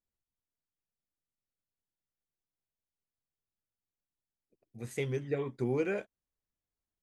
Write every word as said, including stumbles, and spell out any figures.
Você tem medo de altura?